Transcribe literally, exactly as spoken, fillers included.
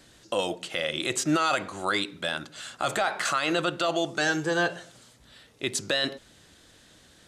Okay, it's not a great bend. I've got kind of a double bend in it. It's bent